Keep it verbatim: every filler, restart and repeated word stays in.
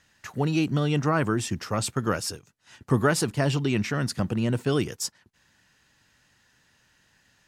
twenty-eight million drivers who trust Progressive. Progressive Casualty Insurance Company and Affiliates.